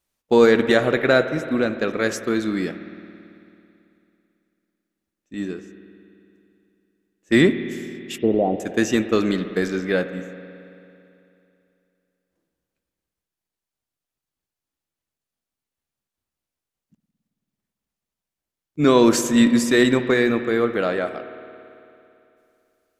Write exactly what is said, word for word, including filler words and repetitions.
Poder viajar gratis durante el resto de su vida. ¿Dices? ¿Sí? Setecientos mil pesos gratis. No, usted, usted ahí no puede, no puede volver a viajar.